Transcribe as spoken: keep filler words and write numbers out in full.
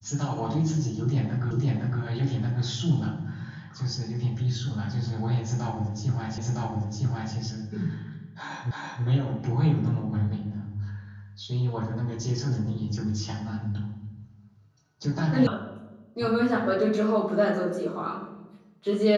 知道我对自己有点那个有点那个有点那个数了，就是有点逼数了，就是我也知道我的计划，知道我的计划其实没有不会有那么完美的，所以我的那个接受能力也就强了很多。就大概你有没有想回去之后不再做计划，直接